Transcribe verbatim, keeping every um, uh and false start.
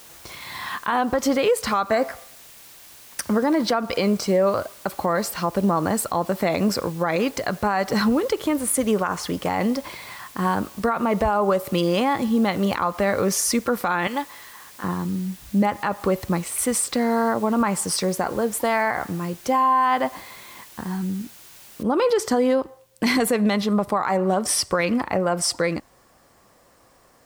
Um, but today's topic, we're going to jump into, of course, health and wellness, all the things, right? But I went to Kansas City last weekend, um, brought my beau with me. He met me out there. It was super fun. Um, met up with my sister, one of my sisters that lives there, my dad. Um, let me just tell you, as I've mentioned before, I love spring. I love spring.